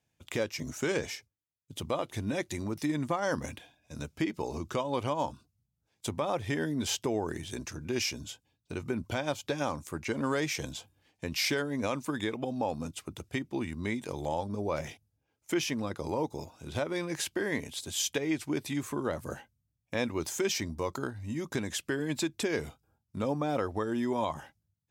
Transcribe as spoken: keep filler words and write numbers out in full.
But catching fish, it's about connecting with the environment and the people who call it home. It's about hearing the stories and traditions that have been passed down for generations and sharing unforgettable moments with the people you meet along the way. Fishing like a local is having an experience that stays with you forever. And with Fishing Booker, you can experience it too, no matter where you are.